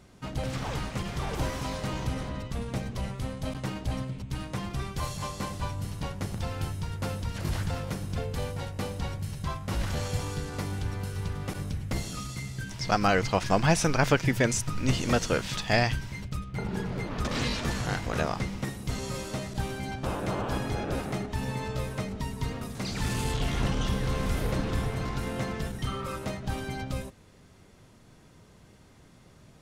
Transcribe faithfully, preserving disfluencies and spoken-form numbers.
Zweimal getroffen. Warum heißt denn Dreifachkrieg, wenn es nicht immer trifft? Hä? Ah, whatever.